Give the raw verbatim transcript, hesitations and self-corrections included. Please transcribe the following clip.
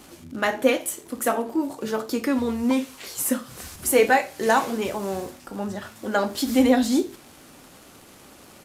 ma tête, faut que ça recouvre, genre qu'il n'y ait que mon nez qui sorte. Vous savez pas, là on est en, comment dire, on a un pic d'énergie.